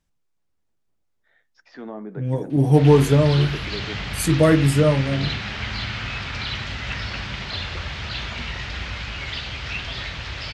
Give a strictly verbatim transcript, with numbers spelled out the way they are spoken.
Esqueci o nome Um, daquele o ator que robozão, interpreta né? aquele ator. Ciborguezão, né?